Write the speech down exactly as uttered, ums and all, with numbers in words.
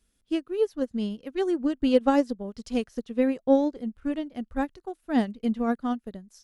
He agrees with me. It really would be advisable to take such a very old and prudent and practical friend into our confidence.